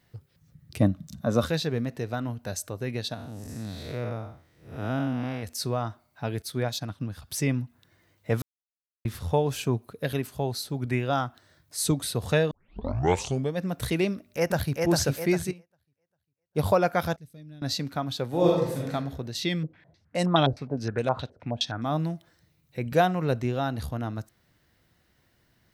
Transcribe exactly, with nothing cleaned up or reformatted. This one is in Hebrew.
כן, אז אחרי שבאמת הבנו את האסטרטגיה היצואה הרצויה שאנחנו מחפשים, הבנו לבחור שוק, איך לבחור סוג דירה, סוג סוחר, אנחנו באמת מתחילים את החיפוש הפיזי, יכול לקחת לפעמים לאנשים כמה שבועות, לפעמים כמה חודשים, אין מה לעשות את זה בלחץ כמו שאמרנו, הגענו לדירה הנכונה,